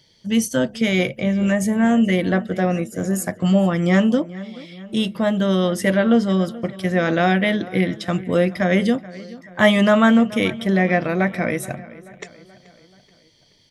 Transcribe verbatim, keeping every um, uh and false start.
Visto que es una escena donde la protagonista se está como bañando y cuando cierra los ojos porque se va a lavar el, el champú del cabello, hay una mano que, que le agarra la cabeza.